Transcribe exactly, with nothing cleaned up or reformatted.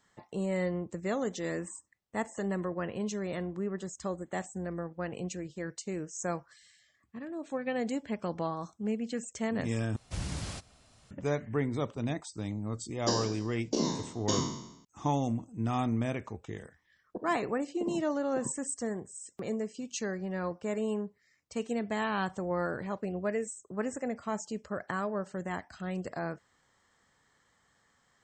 in the villages, that's the number one injury. And we were just told that that's the number one injury here too. So I don't know if we're going to do pickleball, maybe just tennis. Yeah. That brings up the next thing. What's the hourly rate for home non-medical care? Right. What if you need a little assistance in the future, you know, getting, taking a bath or helping? What is, what is it going to cost you per hour for that kind of